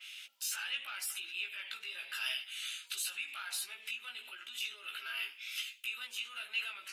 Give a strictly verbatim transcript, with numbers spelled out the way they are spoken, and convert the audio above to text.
सारे पार्ट्स के लिए वेक्टर दे रखा है, तो सभी पार्ट्स में P one equal to zero रखना है। पी वन जीरो रखने का मतलब